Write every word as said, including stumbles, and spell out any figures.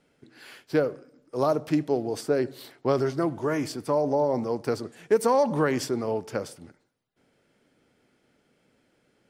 So a lot of people will say, well, there's no grace. It's all law in the Old Testament. It's all grace in the Old Testament.